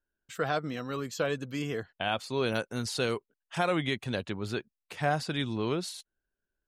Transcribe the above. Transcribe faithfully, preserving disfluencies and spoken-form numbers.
for having me. I'm really excited to be here. Absolutely. And so how do we get connected? Was it Cassidy Lewis